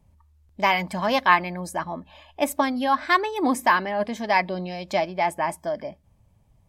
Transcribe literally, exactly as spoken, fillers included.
در انتهای قرن نوزدهم اسپانیا همه مستعمراتش رو در دنیای جدید از دست داده.